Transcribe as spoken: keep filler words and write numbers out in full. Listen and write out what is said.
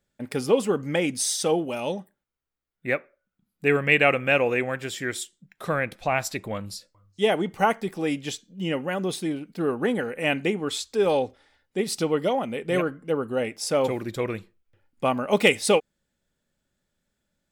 And because those were made so well. Yep. They were made out of metal. They weren't just your current plastic ones. Yeah, we practically just, you know, ran those through, through a ringer, and they were still, they still were going. They, they yep. were, they were great. So totally, totally. Bummer. Okay, so